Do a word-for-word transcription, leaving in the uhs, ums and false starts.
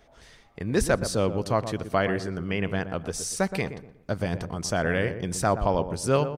In this episode, we'll talk to the fighters in the main event of the second event on Saturday in Sao Paulo, Brazil.